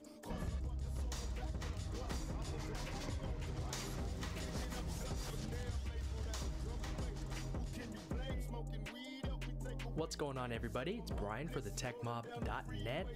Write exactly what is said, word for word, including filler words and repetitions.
What's going on, everybody? It's Brian for the tech mob dot net.